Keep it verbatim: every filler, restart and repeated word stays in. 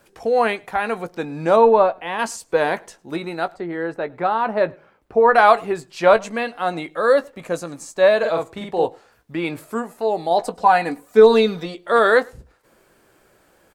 point, kind of with the Noah aspect leading up to here, is that God had poured out his judgment on the earth because of instead of people being fruitful, multiplying, and filling the earth,